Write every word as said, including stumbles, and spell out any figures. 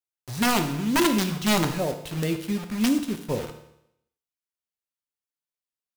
They really do help to make you beautiful.